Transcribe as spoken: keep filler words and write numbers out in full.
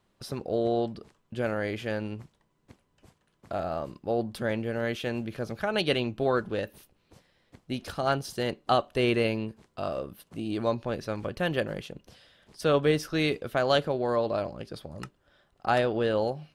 some old generation, um, old terrain generation, because I'm kind of getting bored with the constant updating of the one point seven point ten generation. So basically, if I like a world, I don't like this one, I will